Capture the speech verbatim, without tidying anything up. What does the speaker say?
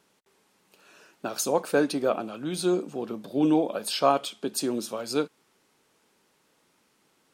Nach sorgfältiger Analyse wurde Bruno als Schad- bzw.